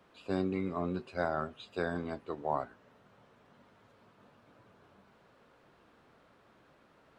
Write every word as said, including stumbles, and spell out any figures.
Standing on the tower staring at the water.